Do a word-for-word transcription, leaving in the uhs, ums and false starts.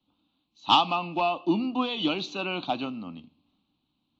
사망과 음부의 열쇠를 가졌노니